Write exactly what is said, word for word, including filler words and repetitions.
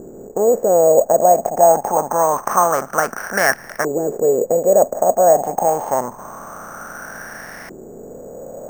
Also, I'd like to go to a girls' college like Smith or Wesley and get a proper education.